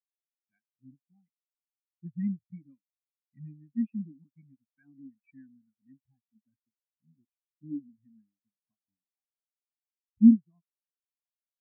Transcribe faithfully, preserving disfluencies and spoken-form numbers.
That's Peter Clark. His name is Pete Owen, and in addition to working as a founder and chairman of an impact investing firm, which William Henry was going to talk to you about, Pete is also